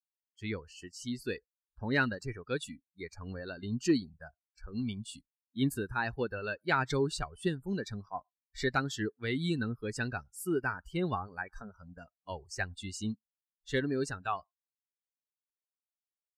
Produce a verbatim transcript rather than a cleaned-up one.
只有十七岁。同样的，这首歌曲也成为了林志颖的成名曲，因此他还获得了亚洲小旋风的称号，是当时唯一能和香港四大天王来抗衡的偶像巨星。谁都没有想到，